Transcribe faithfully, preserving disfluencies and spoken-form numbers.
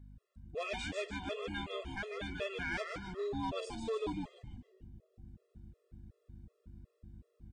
وأشهد أن محمدا عبده ورسوله